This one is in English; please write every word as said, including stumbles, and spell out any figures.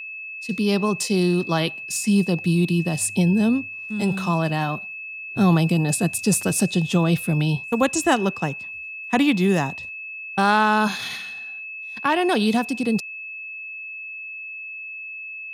to be able to like see the beauty that's in them mm-hmm. and call it out. Oh my goodness, that's just that's such a joy for me. So what does that look like? How do you do that? Uh, I don't know. You'd have to get into